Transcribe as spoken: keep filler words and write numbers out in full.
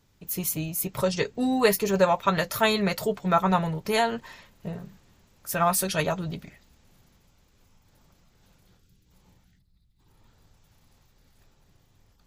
tu sais, c'est proche de où? Est-ce que je vais devoir prendre le train, le métro pour me rendre à mon hôtel? Euh, c'est vraiment ça que je regarde au début.